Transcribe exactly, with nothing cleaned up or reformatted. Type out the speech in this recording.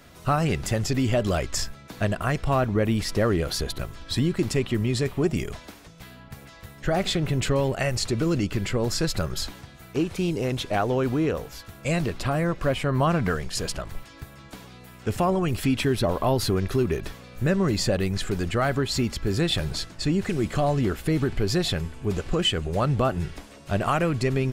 High-intensity headlights, an iPod-ready stereo system so you can take your music with you, traction control and stability control systems, eighteen inch alloy wheels, and a tire pressure monitoring system. The following features are also included: memory settings for the driver's seat's positions so you can recall your favorite position with the push of one button, an auto-dimming